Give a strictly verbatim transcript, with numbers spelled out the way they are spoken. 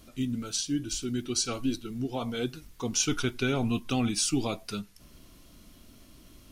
Ibn Mas'ud se met au service de Muhammed comme secrétaire notant les sourates.